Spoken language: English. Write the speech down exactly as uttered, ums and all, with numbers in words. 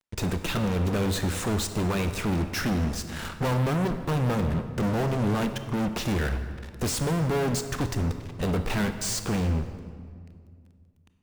to the coming of those who forced their way through the trees, while moment by moment the morning light grew clearer. The small birds twittered and the parrots screamed.